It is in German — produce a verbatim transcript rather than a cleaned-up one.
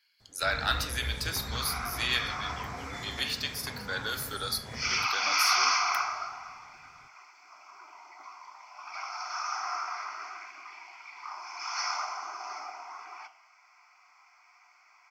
Sein Antisemitismus sehe in den Juden die wichtigste Quelle für das Unglück der Nation.